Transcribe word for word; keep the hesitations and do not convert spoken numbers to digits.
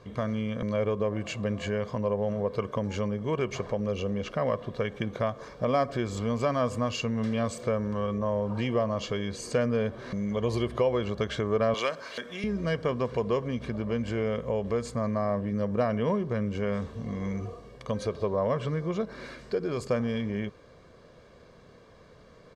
Pani Rodowicz będzie honorową obywatelką Zielonej Góry. Przypomnę, że mieszkała tutaj kilka lat, jest związana z naszym miastem, no, diwa naszej sceny rozrywkowej, że tak się wyrażę. I najprawdopodobniej, kiedy będzie obecna na winobraniu i będzie koncertowała w Zielonej Górze, wtedy zostanie jej